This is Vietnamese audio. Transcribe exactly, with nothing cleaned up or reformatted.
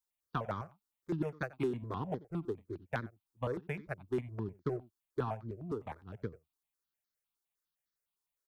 Sau đó, Kiyosaki mở một thư viện truyện tranh với phí thành viên mười xu cho những người bạn ở trường.